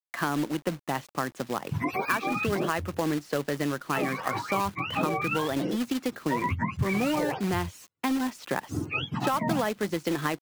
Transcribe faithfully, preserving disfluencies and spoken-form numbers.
come with the best parts of life. Ashley Store's high-performance sofas and recliners are soft, comfortable, and easy to clean for more mess and less stress. Shop the life-resistant high